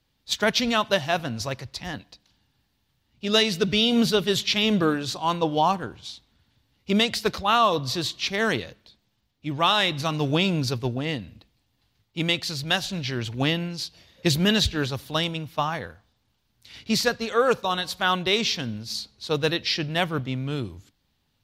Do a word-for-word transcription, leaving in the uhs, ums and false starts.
stretching out the heavens like a tent. He lays the beams of his chambers on the waters. He makes the clouds his chariot. He rides on the wings of the wind. He makes his messengers winds, his ministers a flaming fire. He set the earth on its foundations so that it should never be moved.